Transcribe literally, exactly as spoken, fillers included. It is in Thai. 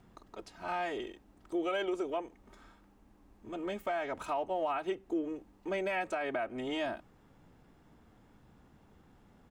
ก็ใช่กูก็เลยรู้สึกว่ามันไม่แฟร์กับเขาปะวะที่กูไม่แน่ใจแบบนี้อ่ะ